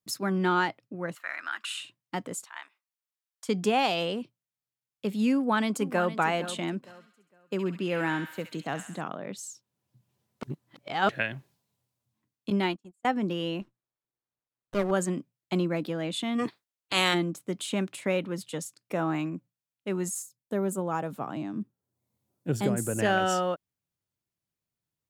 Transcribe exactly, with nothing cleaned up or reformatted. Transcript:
were not worth very much at this time. Today, if you wanted to go buy a chimp, it would be around fifty thousand dollars. Yep. Okay. In nineteen seventy, there wasn't any regulation, and the chimp trade was just going. It was there was a lot of volume. It was going and bananas. So